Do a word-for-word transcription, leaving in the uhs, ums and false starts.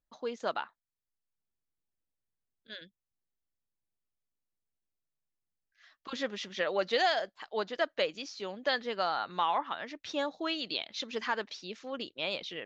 灰色吧。嗯。不是不是不是，我觉得它，我觉得北极熊的这个毛儿好像是偏灰一点，是不是它的皮肤里面也是